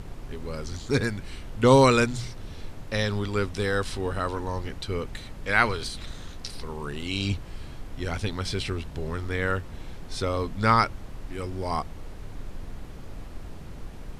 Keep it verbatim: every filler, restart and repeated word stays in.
it was, in New Orleans, and we lived there for however long it took. And I was three. Yeah, I think my sister was born there, so not a lot.